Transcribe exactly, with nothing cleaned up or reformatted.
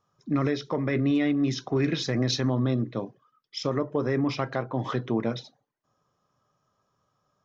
No les convenía inmiscuirse en ese momento, solo podemos sacar conjeturas.